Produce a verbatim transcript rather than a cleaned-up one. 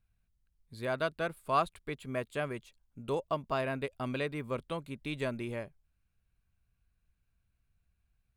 ਜ਼ਿਆਦਾਤਰ fast pitch ਮੈਚਾਂ ਵਿੱਚ ਦੋ ਅੰਪਾਇਰਾਂ ਦੇ ਅਮਲੇ ਦੀ ਵਰਤੋਂ ਕੀਤੀ ਜਾਂਦੀ ਹੈ।